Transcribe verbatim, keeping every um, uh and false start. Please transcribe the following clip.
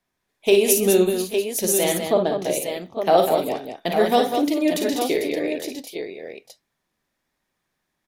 Hayes moved to San Clemente, California, and her health continued to deteriorate.